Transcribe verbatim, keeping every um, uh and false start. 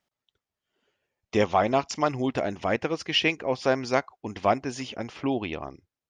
Der Weihnachtsmann holte ein weiteres Geschenk aus seinem Sack und wandte sich an Florian.